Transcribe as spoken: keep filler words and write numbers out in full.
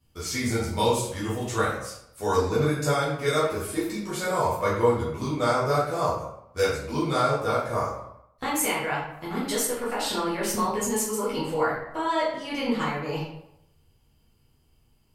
The season's most beautiful trends. For a limited time, get up to fifty percent off by going to Blue Nile dot com. That's Blue Nile dot com. I'm Sandra, and I'm just the professional your small business was looking for. But you didn't hire me.